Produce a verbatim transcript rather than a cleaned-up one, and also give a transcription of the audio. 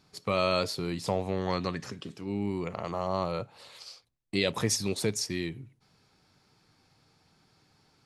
se passe, euh, ils s'en vont euh, dans les trucs et tout, là, là, euh. Et après, saison sept c'est